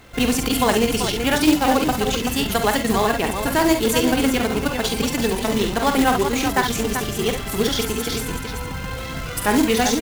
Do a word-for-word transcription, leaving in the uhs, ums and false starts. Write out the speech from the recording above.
Превысит три с половиной тысячи. При рождении второго и последующих детей доплатят без малого пять. Социальная пенсия инвалида резервной группы почти триста девяносто рублей. Доплата неработающим старше семидесяти пяти лет свыше шестидесяти шести. В стране в ближайшие